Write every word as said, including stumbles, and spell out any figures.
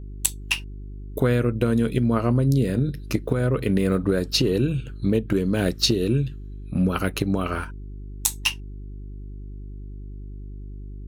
Kwero donyo i mwaka manyien ki kwero i nino dwe achiel me dwe me achiel mwaka ki mwaka.